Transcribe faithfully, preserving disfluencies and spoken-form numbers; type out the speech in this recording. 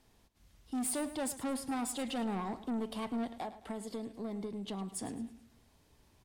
He served as Postmaster General in the cabinet of President Lyndon Johnson.